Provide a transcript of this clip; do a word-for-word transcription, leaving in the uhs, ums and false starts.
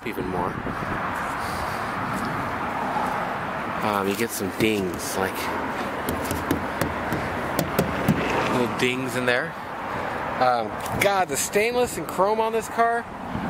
even more. Um, you get some dings, like little dings in there. Um, God, the stainless and chrome on this car